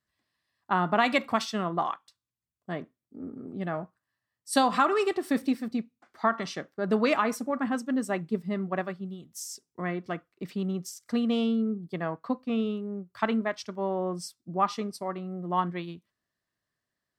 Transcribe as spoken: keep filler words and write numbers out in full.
Uh, but I get questioned a lot. Like, you know, so how do we get to fifty-fifty partnership? The way I support my husband is I give him whatever he needs, right? Like if he needs cleaning, you know, cooking, cutting vegetables, washing, sorting, laundry,